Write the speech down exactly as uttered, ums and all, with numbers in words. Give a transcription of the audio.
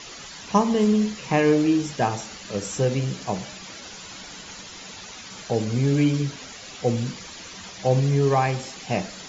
How many calories does a serving of omuri, om, omurice have?